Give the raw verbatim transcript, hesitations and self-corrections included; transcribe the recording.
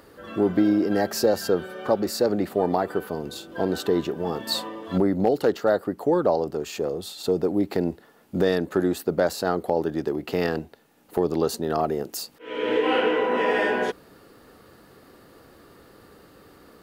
will be in excess of probably seventy-four microphones on the stage at once. We multi-track record all of those shows so that we can then produce the best sound quality that we can for the listening audience.